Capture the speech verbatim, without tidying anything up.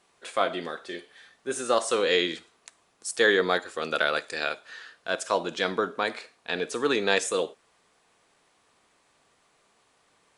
five D Mark two. This is also a stereo microphone that I like to have. Uh, it's called the Gembird mic, and it's a really nice little